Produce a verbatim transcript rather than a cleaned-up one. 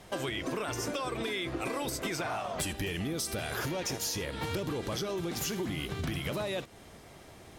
Новый просторный русский зал. Теперь места хватит всем. Добро пожаловать в «Жигули». Береговая